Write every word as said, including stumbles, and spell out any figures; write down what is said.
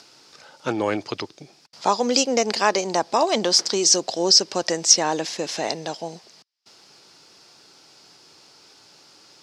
an neuen Produkten. Warum liegen denn gerade in der Bauindustrie so große Potenziale für Veränderung?